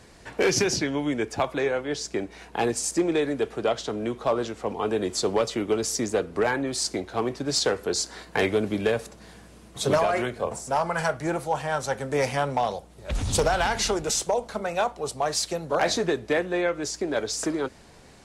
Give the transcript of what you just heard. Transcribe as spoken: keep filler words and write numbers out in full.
It's just removing the top layer of your skin, and it's stimulating the production of new collagen from underneath. So what you're going to see is that brand new skin coming to the surface, and you're going to be left so without now I, wrinkles. Now I'm going to have beautiful hands. I can be a hand model. Yes. So that actually, the smoke coming up was my skin burning. Actually, the dead layer of the skin that is sitting on